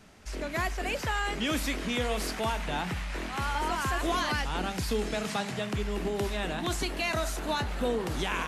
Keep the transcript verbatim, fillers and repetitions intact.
Congratulations! Music Hero Squad, ha? Oh, squad. Parang super band yung ginubuo yan, ha? Musikero Squad Gold. Yeah!